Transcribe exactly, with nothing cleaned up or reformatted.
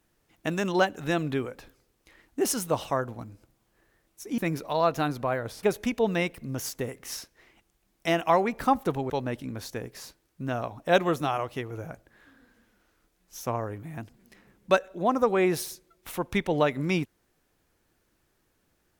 and then let them do it. This is the hard one. It's things a lot of times by ourselves because people make mistakes. And are we comfortable with people making mistakes? No. Edward's not okay with that. Sorry, man. But one of the ways for people like me